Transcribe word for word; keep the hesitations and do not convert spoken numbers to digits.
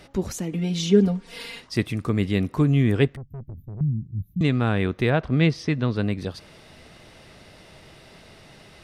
pour saluer Giono. C'est une comédienne connue et réputée au cinéma et au théâtre, mais c'est dans un exercice